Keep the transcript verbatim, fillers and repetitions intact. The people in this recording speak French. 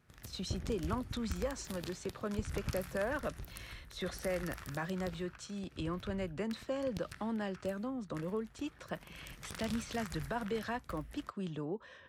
suscité l'enthousiasme de ses premiers spectateurs. Sur scène, Marina Viotti et Antoinette Denfeld en alternance dans le rôle titre, Stanislas de Barbeyrac en Pic Willow,